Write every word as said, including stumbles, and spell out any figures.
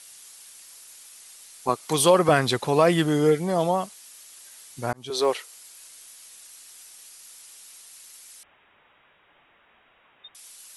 Bak bu zor bence. Kolay gibi görünüyor ama bence zor.